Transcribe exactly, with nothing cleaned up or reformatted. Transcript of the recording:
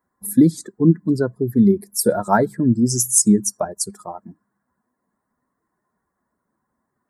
Pflicht und unser Privileg, zur Erreichung dieses Ziels beizutragen.